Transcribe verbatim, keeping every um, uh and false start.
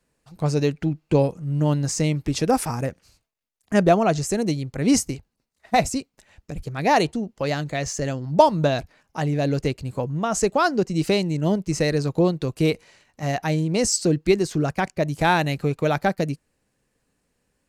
cosa del tutto non semplice da fare. E abbiamo la gestione degli imprevisti. Eh sì, perché magari tu puoi anche essere un bomber a livello tecnico, ma se quando ti difendi non ti sei reso conto che eh, hai messo il piede sulla cacca di cane, que- quella cacca di